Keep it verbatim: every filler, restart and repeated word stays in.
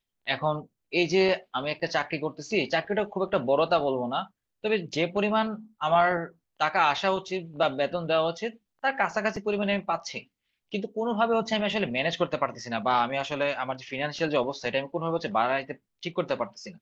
এখন এই যে আমি একটা চাকরি করতেছি, চাকরিটা খুব একটা বড় তা বলবো না, তবে যে পরিমাণ আমার টাকা আসা উচিত বা বেতন দেওয়া উচিত তার কাছাকাছি পরিমাণে আমি পাচ্ছি। কিন্তু কোনোভাবে হচ্ছে আমি আসলে ম্যানেজ করতে পারতেছি না, বা আমি আসলে আমার যে ফিনান্সিয়াল যে অবস্থা এটা আমি কোনোভাবে হচ্ছে বাড়াইতে ঠিক করতে পারতেছি না।